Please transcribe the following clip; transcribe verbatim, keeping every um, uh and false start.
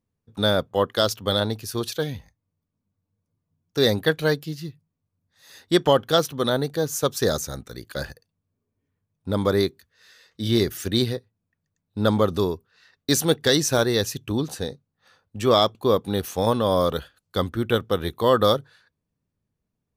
اپنا پوڈکاسٹ بنانے کی سوچ رہے ہیں تو اینکر ٹرائی کیجیے۔ یہ پوڈکاسٹ بنانے کا سب سے آسان طریقہ ہے۔ نمبر ایک، یہ فری ہے۔ نمبر دو، اس میں کئی سارے ایسے ٹولز ہیں جو آپ کو اپنے فون اور کمپیوٹر پر ریکارڈ اور